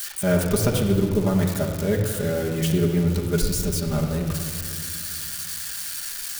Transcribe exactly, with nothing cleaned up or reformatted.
w postaci wydrukowanych kartek, jeśli robimy to w wersji stacjonarnej.